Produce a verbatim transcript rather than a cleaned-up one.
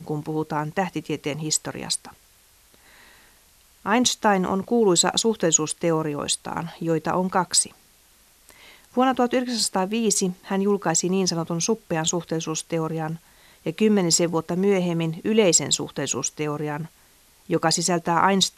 kun puhutaan tähtitieteen historiasta. Einstein on kuuluisa suhteellisuusteorioistaan, joita on kaksi. Vuonna tuhatyhdeksänsataaviisi hän julkaisi niin sanotun suppean suhteellisuusteorian ja kymmenisen vuotta myöhemmin yleisen suhteellisuusteorian, joka sisältää